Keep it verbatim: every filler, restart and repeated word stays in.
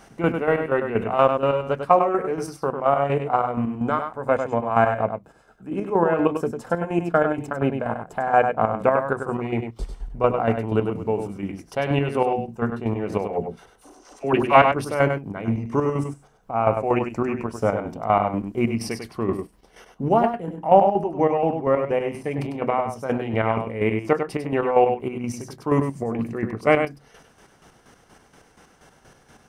Good, very, very good. Um, the, the color is, for my um, not professional eye, uh, the Eagle Rare looks a tiny, tiny, tiny tad uh, darker for me, but I can live with both of these. ten years old, thirteen years old. forty-five percent, ninety proof, uh, forty-three percent, um, eighty-six proof. What in all the world were they thinking about sending out a thirteen-year-old, eighty-six proof, forty-three percent?